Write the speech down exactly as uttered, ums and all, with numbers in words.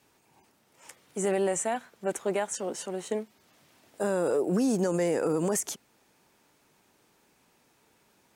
Isabelle Lasserre, votre regard sur, sur le film ? euh, Oui, non mais euh, moi ce qui...